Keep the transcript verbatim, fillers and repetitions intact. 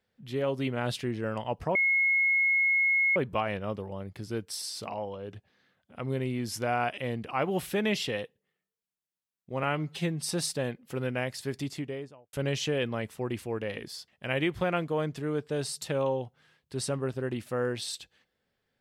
J L D Mastery Journal. I'll probably, probably buy another one because it's solid. I'm going to use that, and I will finish it when I'm consistent for the next fifty-two days. I'll finish it in like forty-four days. And I do plan on going through with this till December thirty-first.